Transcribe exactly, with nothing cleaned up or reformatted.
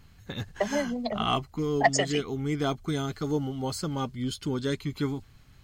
आपको अच्छा, मुझे उम्मीद है आपको यहाँ का वो मौसम आप यूज्ड टू हो जाए, क्योंकि वो